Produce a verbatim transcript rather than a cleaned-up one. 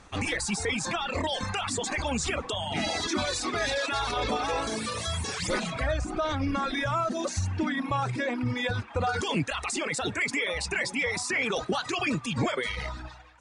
dieciséis garrotazos de concierto. Yo esperaba que están aliados tu imagen y el trago. Contrataciones al tres diez, tres diez, cero cuatro veintinueve.